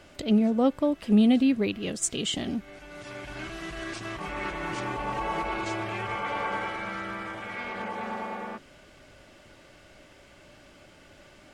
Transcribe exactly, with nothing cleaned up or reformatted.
in your local community radio station.